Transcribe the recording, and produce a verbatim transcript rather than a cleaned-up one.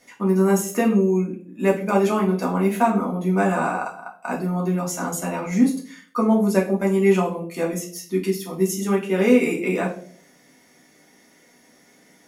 On est dans un système où la plupart des gens, et notamment les femmes, ont du mal à, à demander leur, un salaire juste. Comment vous accompagnez les gens? Donc, il y avait ces deux questions, décision éclairée et, et